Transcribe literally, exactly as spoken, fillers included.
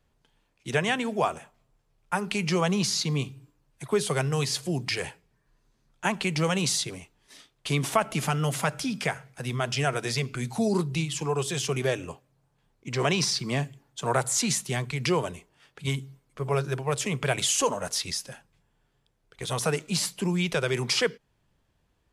Iraniani uguale, anche i giovanissimi, è questo che a noi sfugge, anche i giovanissimi, che infatti fanno fatica ad immaginare ad esempio i curdi sul loro stesso livello. I giovanissimi, eh, sono razzisti anche i giovani, perché le popolazioni imperiali sono razziste, perché sono state istruite ad avere un ceppo